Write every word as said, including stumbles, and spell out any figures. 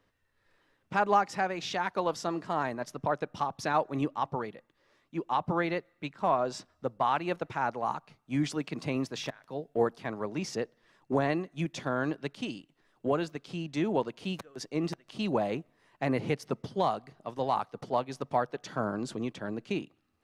Padlocks have a shackle of some kind. That's the part that pops out when you operate it. You operate it because the body of the padlock usually contains the shackle, or it can release it, when you turn the key. What does the key do? Well, the key goes into the keyway, and it hits the plug of the lock. The plug is the part that turns when you turn the key.